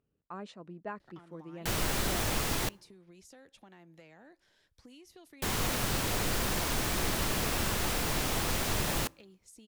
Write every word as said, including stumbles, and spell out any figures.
I shall be back before online. the end of the day. To research when I'm there, please feel free to a C